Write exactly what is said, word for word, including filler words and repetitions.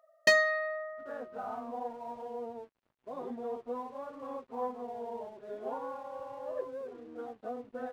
Besamos como todos los como de hoy, inocente.